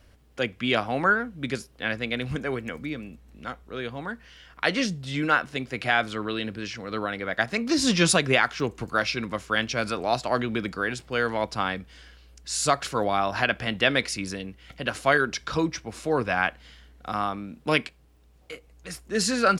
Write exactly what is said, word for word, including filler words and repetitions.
like be a homer because, and I think anyone that would know me, I'm not really a homer. I just do not think the Cavs are really in a position where they're running it back. I think this is just like the actual progression of a franchise that lost arguably the greatest player of all time, sucked for a while, had a pandemic season, had a fired coach before that. Um, like, it, this, this is un-